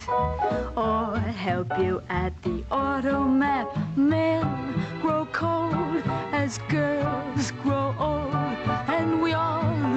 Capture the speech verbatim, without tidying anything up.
or help you at the automat. Men grow cold as girls grow old, and we all